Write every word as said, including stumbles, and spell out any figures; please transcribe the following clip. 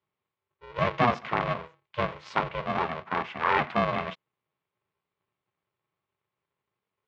It does kind of give some people that impression. I totally understand.